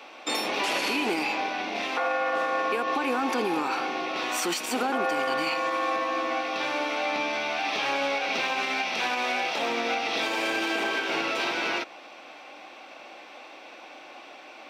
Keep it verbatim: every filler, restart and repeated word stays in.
いいね。やっぱりあんたには素質があるみたいだね。